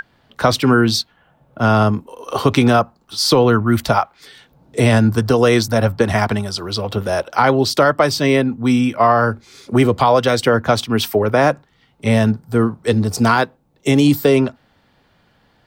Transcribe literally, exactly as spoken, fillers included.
customers um, hooking up solar rooftop and the delays that have been happening as a result of that. I will start by saying we are, we've apologized to our customers for that. And the, and it's not anything